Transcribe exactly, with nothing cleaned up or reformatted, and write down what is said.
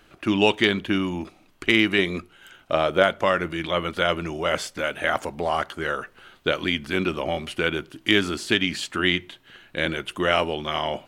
to look into paving uh, that part of eleventh Avenue West, that half a block there that leads into the Homestead. It is a city street, and it's gravel now.